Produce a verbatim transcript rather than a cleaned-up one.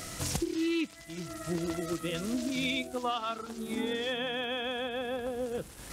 скрипки, бубен и кларнет.